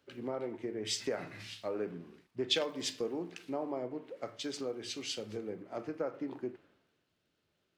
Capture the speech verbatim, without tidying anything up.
primară în Cherestea a lemnului. De ce au dispărut? N-au mai avut acces la resursa de lemn. Atâta timp cât